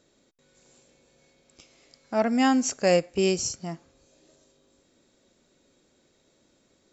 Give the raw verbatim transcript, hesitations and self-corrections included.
армянская песня